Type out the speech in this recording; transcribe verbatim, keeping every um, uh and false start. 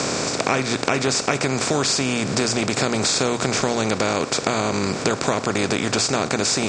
I, I just, I can foresee Disney becoming so controlling about um, their property that you're just not going to see